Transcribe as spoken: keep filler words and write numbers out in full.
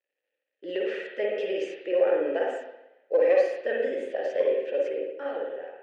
Luften krispig och andas och hösten visar sig från sin allra